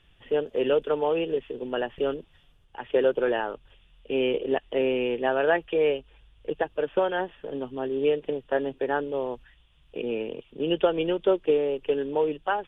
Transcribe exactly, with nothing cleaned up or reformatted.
el otro móvil de circunvalación hacia el otro lado. Eh, la, eh, la verdad es que estas personas, los malvivientes, están esperando eh, minuto a minuto que, que el móvil pase,